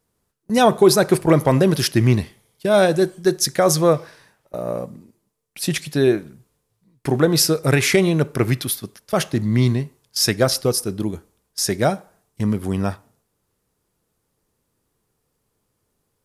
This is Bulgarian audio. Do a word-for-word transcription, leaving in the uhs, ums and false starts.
няма кой знае какъв проблем, пандемията ще мине. Тя е, дет, дет се казва, а, всичките проблеми са решение на правителствата. Това ще мине, сега ситуацията е друга. Сега имаме война.